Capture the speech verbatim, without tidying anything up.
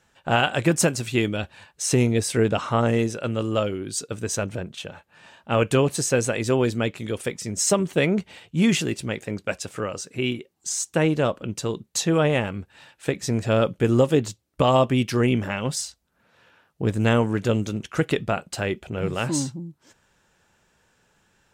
Uh, a good sense of humour, seeing us through the highs and the lows of this adventure. Our daughter says that he's always making or fixing something, usually to make things better for us. He stayed up until two a.m. fixing her beloved Barbie dream house, with now redundant cricket bat tape, no less.